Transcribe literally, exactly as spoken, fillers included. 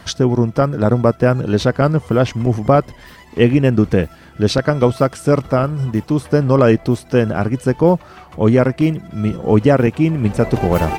Asteburuntan larun batean Lesakan flash move bat eginen dute. Lesakan gauzak zertan dituzten, nola dituzten argitzeko, oiarrekin, oiarrekin mintzatuko gara.